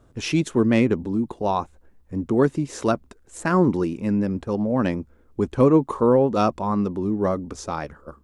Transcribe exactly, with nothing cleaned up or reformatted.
The sheets were made of blue cloth, and Dorothy slept soundly in them till morning, with Toto curled up on the blue rug beside her.